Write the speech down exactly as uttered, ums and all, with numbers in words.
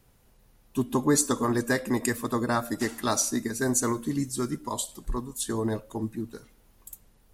Tutto questo con le tecniche fotografiche classiche senza l'utilizzo di post-produzione al computer.